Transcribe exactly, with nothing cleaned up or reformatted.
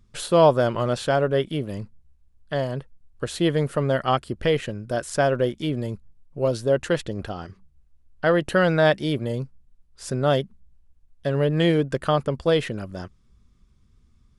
saw them on a Saturday evening, and, perceiving from their occupation that Saturday evening was their trysting time, I returned that evening, se'night, and renewed the contemplation of them.